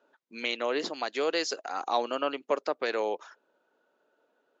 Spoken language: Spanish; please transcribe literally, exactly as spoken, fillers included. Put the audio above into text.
menores o mayores, a, a uno no le importa, pero